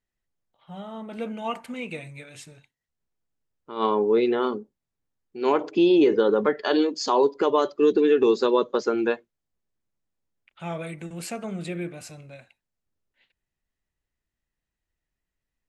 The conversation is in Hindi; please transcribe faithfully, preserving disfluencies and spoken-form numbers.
हाँ मतलब नॉर्थ में ही कहेंगे वैसे। हाँ वही ना। नॉर्थ की ही है ज्यादा, बट साउथ का बात करूँ तो मुझे डोसा बहुत पसंद है। हाँ भाई डोसा तो मुझे भी पसंद है।